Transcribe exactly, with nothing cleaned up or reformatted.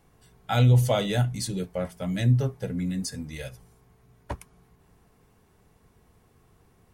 Algo falla y su departamento termina incendiado.